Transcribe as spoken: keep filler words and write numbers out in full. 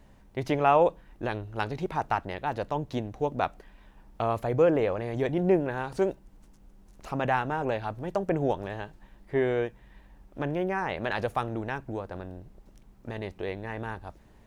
จริงๆแล้วหลังหลังจากที่ผ่าตัดเนี่ยก็อาจจะต้องกินพวกแบบเอ่อไฟเบอร์เหลวเนี่ยเยอะนิดนึงนะฮะซึ่งธรรมดามากเลยครับไม่ต้องเป็นห่วงเลยฮะคือมันง่ายๆมันอาจจะฟังดูน่ากลัวแต่มัน manage ตัวเองง่ายมากครับ